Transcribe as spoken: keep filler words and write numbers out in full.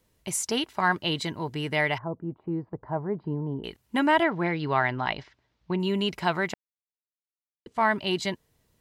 A State Farm agent will be there to help you choose the coverage you need, no matter where you are in life. When you need coverage, State Farm agent